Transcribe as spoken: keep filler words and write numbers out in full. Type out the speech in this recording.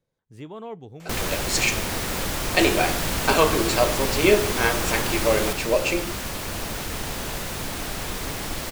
জীৱনৰ বহুমূলীয়া position. Anyway, I hope it was helpful to you, and thank you very much for watching.